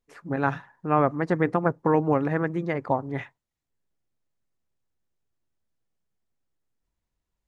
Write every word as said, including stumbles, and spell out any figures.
ถูกไหมล่ะเราแบบไม่จำเป็นต้องไปโปรโมทอะไรให้มันยิ่งใหญ่ก่อนไง